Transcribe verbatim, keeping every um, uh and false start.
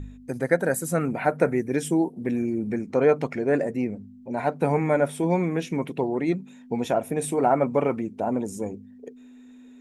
الدكاترة أساسا حتى بيدرسوا بال... بالطريقة التقليدية القديمة، يعني حتى هم نفسهم مش متطورين ومش عارفين السوق العمل بره بيتعامل إزاي.